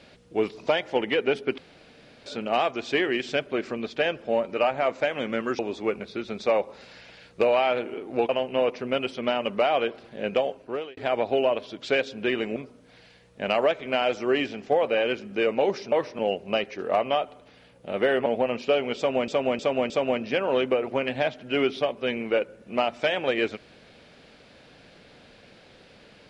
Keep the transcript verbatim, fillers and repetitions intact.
Was thankful to get this lesson of the series simply from the standpoint that I have family members as witnesses, and so though I, well, I don't know a tremendous amount about it and don't really have a whole lot of success in dealing with it, and I recognize the reason for that is the emotion, emotional nature. I'm not uh, very when I'm studying with someone, someone, someone, someone generally, but when it has to do with something that my family isn't,